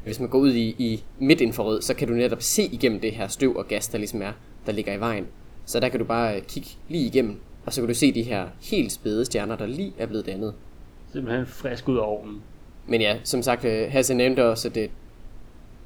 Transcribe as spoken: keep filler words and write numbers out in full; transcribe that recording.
Hvis man går ud i, i midtinfrarød, så kan du netop se igennem det her støv og gas, der ligesom er, der ligger i vejen. Så der kan du bare kigge lige igennem, og så kan du se de her helt spæde stjerner, der lige er blevet dannet. Simpelthen frisk ud af ovnen. Men ja, som sagt, Hasse nævnte også, at det,